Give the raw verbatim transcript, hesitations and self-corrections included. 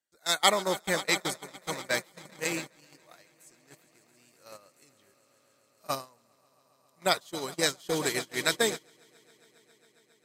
I, I don't know if Cam Akers will be coming back. He may be like significantly uh, injured. Um, not sure. He has a shoulder injury, and I think